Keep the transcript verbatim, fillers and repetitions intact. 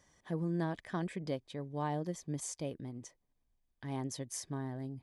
"I will not contradict your wildest misstatement," I answered, smiling.